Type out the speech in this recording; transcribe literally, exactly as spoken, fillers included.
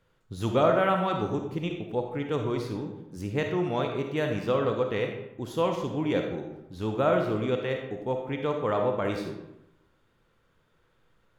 যোগাৰ দ্বাৰা মই বহুতখিনি উপকৃত হৈছোঁ যিহেতু মই এতিয়া নিজৰ লগতে ওচৰ চুবুৰীয়াকো যোগাৰ জৰিয়তে উপকৃত কৰাব পাৰিছোঁ